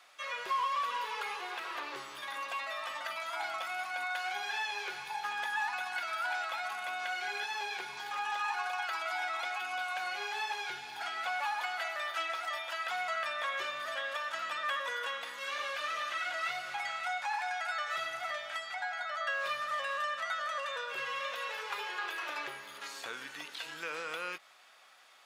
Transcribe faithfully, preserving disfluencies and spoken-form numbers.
Sevdikler